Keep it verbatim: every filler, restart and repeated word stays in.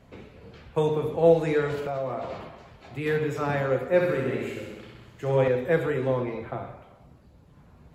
Hope of all the earth thou art, dear desire of every nation, joy of every longing heart.